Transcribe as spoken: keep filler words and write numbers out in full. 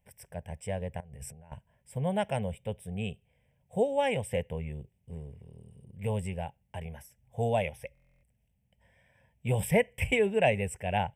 くつか立ち上げたんですが、その中の一つに法話寄せという行事があります。法話寄せ。寄せっていうぐらいですから、